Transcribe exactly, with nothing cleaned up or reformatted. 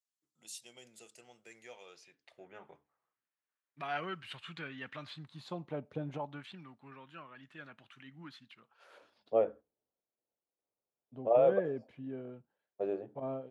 Le cinéma, il nous offre tellement de bangers, heu, c'est trop bien, quoi. Bah, ouais, puis surtout, tu as il y a plein de films qui sortent, plein plein de genres de films, donc aujourd'hui, en réalité, il y en a pour tous les goûts aussi, tu vois? Ouais. Donc Ouais, bah ouais et puis, heu, vas-y, vas-y. bah